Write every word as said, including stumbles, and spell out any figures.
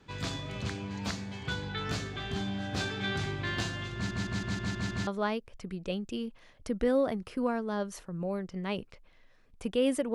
Of like, to be dainty, to bill and coo our loves from morn to night, to gaze at